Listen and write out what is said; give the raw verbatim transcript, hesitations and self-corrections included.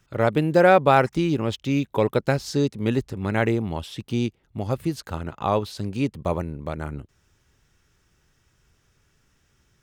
رابندرا بھارتی university, Kolkata ہَس سۭتۍ مِلتھ مناڈے موسیقی محافظ خانہٕ آو سنگیت بھون بناونہٕ۔